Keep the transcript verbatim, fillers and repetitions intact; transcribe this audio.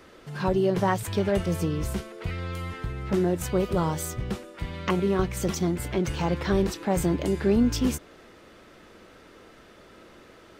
cardiovascular disease, promotes weight loss, antioxidants and catechins present in green tea.